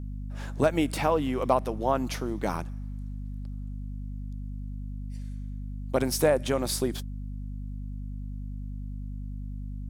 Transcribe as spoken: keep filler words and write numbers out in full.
Let me tell you about the one true God. But instead, Jonah sleeps.